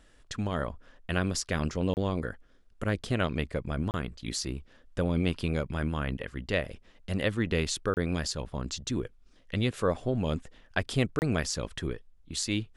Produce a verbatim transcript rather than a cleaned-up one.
tomorrow, and I'm a scoundrel no longer. But I cannot make up my mind, you see, though I'm making up my mind every day, and every day spurring myself on to do it. And yet for a whole month, I can't bring myself to it, you see.